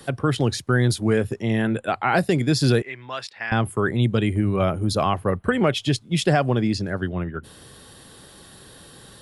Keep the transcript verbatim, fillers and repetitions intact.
had personal experience with, and I think this is a, a must-have for anybody who uh, who's off-road. Pretty much just you should have one of these in every one of your